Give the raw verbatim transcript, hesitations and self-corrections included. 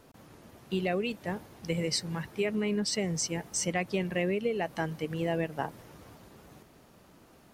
Y Laurita, desde su más tierna inocencia, será quien revele la tan temida verdad.